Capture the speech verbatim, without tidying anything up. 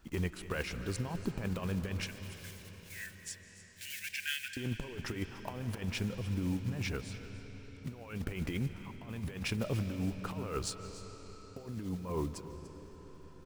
In expression does not depend on invention. In poetry, on invention of new measures, nor in painting, on invention of new colors or new modes.